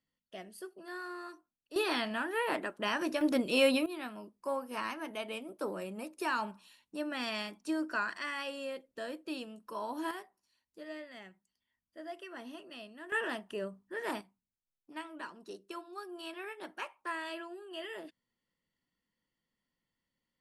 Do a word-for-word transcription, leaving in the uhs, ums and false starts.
Cảm xúc nó ý là nó rất là độc đáo về trong tình yêu, giống như là một cô gái mà đã đến tuổi lấy chồng nhưng mà chưa có ai tới tìm cổ hết. Cho nên là tôi thấy cái bài hát này nó rất là kiểu rất là năng động, trẻ trung á, nghe nó rất là bắt tai luôn, nghe rất là